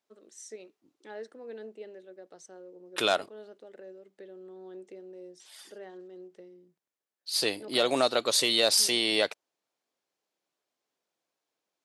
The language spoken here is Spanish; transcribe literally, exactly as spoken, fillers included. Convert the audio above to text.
Sí, a veces como que no entiendes lo que ha pasado, como que pasan Claro. cosas a tu alrededor, pero no entiendes realmente. Sí, No y alguna puedes. otra cosilla Mm. así